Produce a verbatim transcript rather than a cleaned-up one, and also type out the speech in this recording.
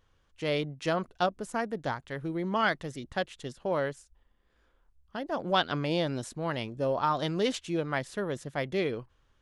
Jade jumped up beside the doctor, who remarked as he touched his horse, "I don't want a man this morning, though I'll enlist you in my service if I do."